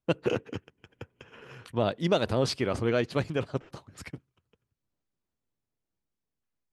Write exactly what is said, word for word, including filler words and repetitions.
まあ、今が楽しければそれが一番いいんだなと思うんですけど。